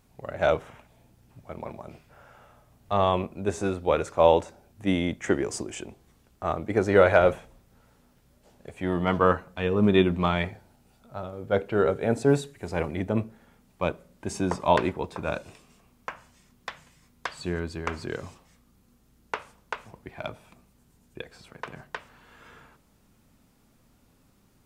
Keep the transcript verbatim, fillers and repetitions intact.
where I have one, one, one. Um, this is what is called the trivial solution. Um, because here I have, if you remember, I eliminated my uh, vector of answers because I don't need them, but this is all equal to that zero, zero, zero. We have the x's right there.